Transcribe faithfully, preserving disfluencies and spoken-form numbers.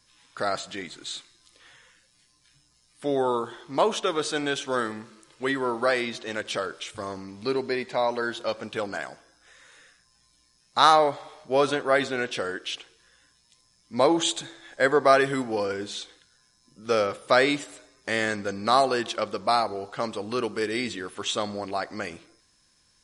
Christ Jesus. For most of us in this room, we were raised in a church from little bitty toddlers up until now. I wasn't raised in a church. Most everybody who was, the faith and the knowledge of the Bible comes a little bit easier for someone like me.